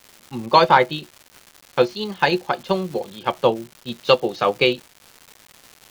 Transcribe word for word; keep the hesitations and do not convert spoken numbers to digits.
唔該快啲，頭先喺葵涌和宜合道跌咗部手機